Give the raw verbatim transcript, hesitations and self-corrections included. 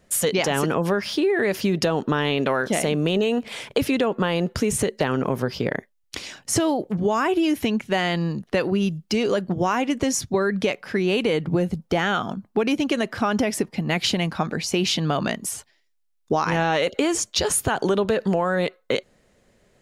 sit yeah, down sit over here if you don't mind, or okay. say meaning, if you don't mind, please sit down over here. So why do you think then that we do, like, why did this word get created with down? What do you think in the context of connection and conversation moments? Why? Yeah, it is just that little bit more